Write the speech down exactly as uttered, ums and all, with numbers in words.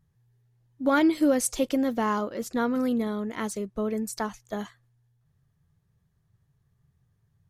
One who has taken the vow is nominally known as a Bodhisattva.